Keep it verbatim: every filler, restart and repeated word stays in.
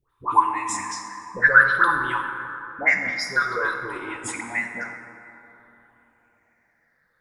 Juaneses, el manicomio, memes durante el segmento.